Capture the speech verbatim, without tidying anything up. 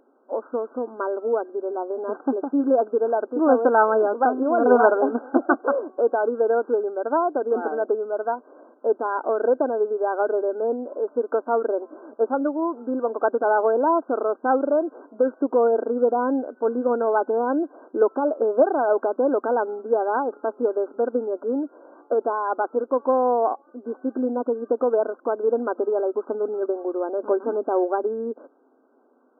oso oso malguak direla denak, flexibleak direla artista. No, ez dela maia, bai, igual berdin. Eta hori berotu egin behar da, eta hori entrenatu egin behar da. Eta horretan ari dira gaur ere hemen Zirkozaurren. Esan dugu Bilbon kokatuta dagoela, Zorrozaurren, Deustuko herriberan poligono batean, lokal ederra daukate, lokal handia da, espazio desberdinekin, eta bazirkoko disiplinak egiteko beharrezkoak diren materiala ikusten du nire inguruan, eh? Koltxoneta ugari,